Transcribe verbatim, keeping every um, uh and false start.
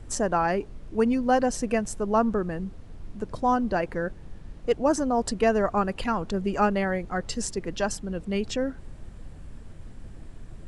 said I, when you led us against the lumberman, the Klondiker, it wasn't altogether on account of the unerring artistic adjustment of nature?